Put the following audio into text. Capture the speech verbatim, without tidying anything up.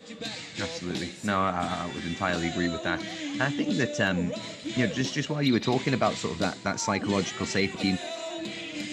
Absolutely. No, I, I would entirely agree with that. And I think that, um, you know, just, just while you were talking about sort of that, that psychological safety,